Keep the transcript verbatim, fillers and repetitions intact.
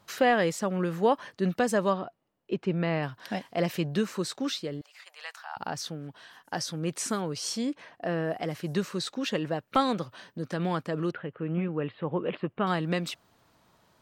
faire, et ça on le voit, de ne pas avoir été mère. Ouais. Elle a fait deux fausses couches, elle écrit des lettres à son, à son médecin aussi, euh, elle a fait deux fausses couches, elle va peindre notamment un tableau très connu où elle se, re, elle se peint elle-même